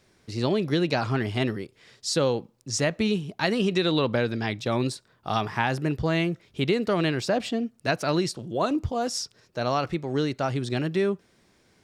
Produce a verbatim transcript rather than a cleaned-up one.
He's only really got Hunter Henry. So Zeppy, I think he did a little better than Mac Jones um, has been playing. He didn't throw an interception. That's at least one plus that a lot of people really thought he was going to do.